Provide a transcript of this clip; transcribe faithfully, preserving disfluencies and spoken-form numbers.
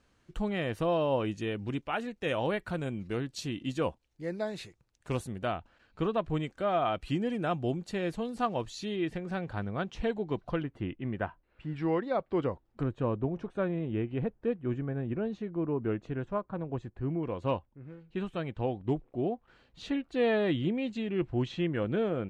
통해서 이제 물이 빠질 때 어획하는 멸치이죠. 옛날식. 그렇습니다. 그러다 보니까 비늘이나 몸체에 손상 없이 생산 가능한 최고급 퀄리티입니다. 비주얼이 압도적. 그렇죠. 농축산인이 얘기했듯 요즘에는 이런 식으로 멸치를 수확하는 곳이 드물어서 음흠. 희소성이 더욱 높고 실제 이미지를 보시면은